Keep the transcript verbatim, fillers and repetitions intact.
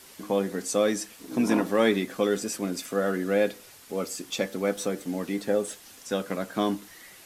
quality for its size. It comes in a variety of colours. This one is Ferrari red, but check the website for more details, Zelcar dot com.